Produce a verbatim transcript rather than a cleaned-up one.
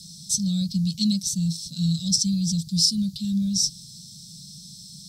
D S L R, it could be M X F, uh, all series of prosumer cameras.